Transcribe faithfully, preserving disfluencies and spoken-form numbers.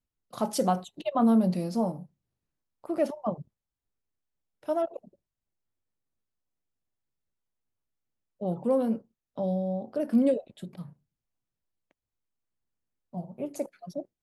같이 맞추기만 하면 돼서 크게 상관없어. 편할 거. 어, 그러면, 어, 그래, 금요일 좋다. 어, 일찍 가서?